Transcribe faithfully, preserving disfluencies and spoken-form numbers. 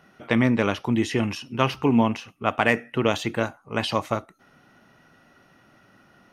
Tractament de les condicions dels pulmons, la paret toràcica, l'esòfag.